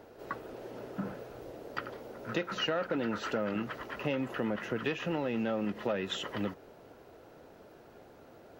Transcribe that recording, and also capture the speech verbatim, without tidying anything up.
Dick's sharpening stone came from a traditionally known place on the